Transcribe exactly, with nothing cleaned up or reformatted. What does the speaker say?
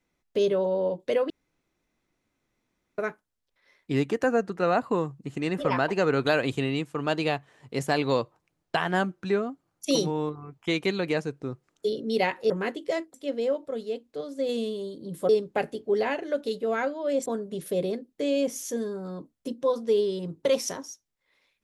pero, pero bien, ¿verdad? ¿Y de qué trata tu trabajo? Ingeniería Mira, informática, pero claro, ingeniería informática es algo tan amplio sí, como... ¿Qué, qué es lo que haces tú? sí, mira, en informática es que veo proyectos de info- en particular lo que yo hago es con diferentes eh, tipos de empresas